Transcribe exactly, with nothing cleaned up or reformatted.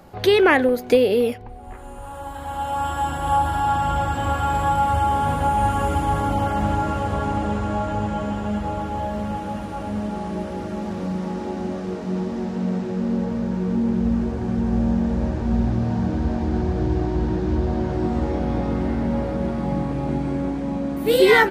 gemalus.de.